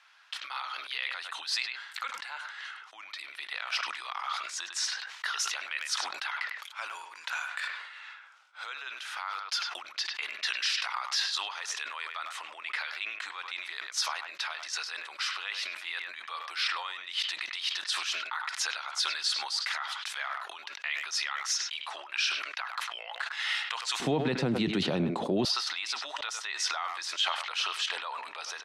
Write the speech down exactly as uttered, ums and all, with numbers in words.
Maren Jäger, ich grüße Sie. Guten Tag. Und im W D R-Studio Aachen sitzt Christian Metz. Guten Tag. Hallo, guten Tag. Höllenfahrt und Entenstaat. So heißt der neue Band von Monika Rink, über den wir im zweiten Teil dieser Sendung sprechen werden, über beschleunigte Gedichte zwischen Akzelerationismus, Kraftwerk und Angus Youngs ikonischem Duckwalk. Doch zuvor blättern wir durch ein großes Lesebuch, das der Islamwissenschaftler, Schriftsteller und Übersetzer